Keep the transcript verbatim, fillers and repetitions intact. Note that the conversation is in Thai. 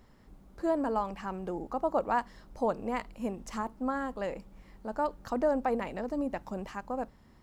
เพื่อนมาลองทำดูก็ปรากฏว่าผลเนี่ยเห็นชัดมากเลยแล้วก็เขาเดินไปไหนก็จะมีแต่คนทักว่าแบบ